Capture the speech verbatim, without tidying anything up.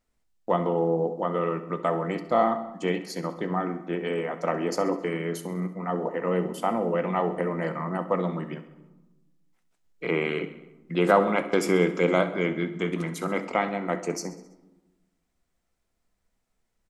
Cuando, cuando el protagonista, Jake, si no estoy mal, eh, atraviesa lo que es un, un agujero de gusano o era un agujero negro, no me acuerdo muy bien. Eh, llega a una especie de tela de, de- de dimensión extraña en la que se...